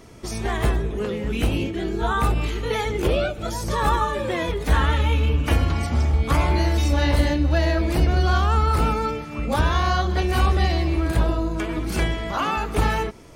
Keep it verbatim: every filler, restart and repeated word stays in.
Stand where we belong, beneath the starlit night. On this land where we belong, wild and no man grows. Our